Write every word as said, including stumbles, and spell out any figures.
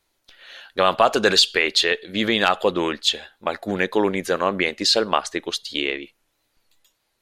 Gran parte delle specie vive in acqua dolce, ma alcune colonizzano ambienti salmastri costieri.